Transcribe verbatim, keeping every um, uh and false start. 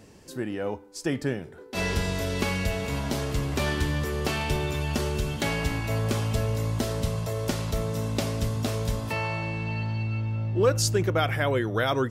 This video, stay tuned. Let's think about how a router